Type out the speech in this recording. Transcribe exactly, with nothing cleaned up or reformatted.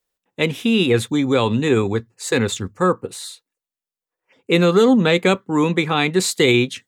and he, as we well knew, with sinister purpose. In the little make-up room behind the stage,